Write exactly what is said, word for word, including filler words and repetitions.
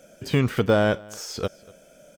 Stay tuned for that. Uh,